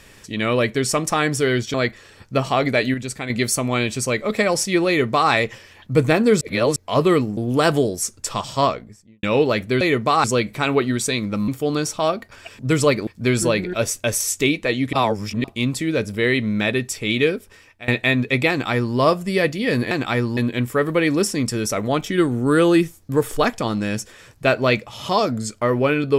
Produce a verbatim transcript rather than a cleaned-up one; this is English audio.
You know, like there's sometimes there's just like the hug that you would just kind of give someone. It's just like, okay, I'll see you later. Bye. But then there's like, other levels to hugs, you know, like there's later bye. It's like kind of what you were saying, the mindfulness hug. There's like, there's like a, a state that you can into that's very meditative. And, and again, I love the idea, and, and I and, and for everybody listening to this, I want you to really reflect on this, that like hugs are one of the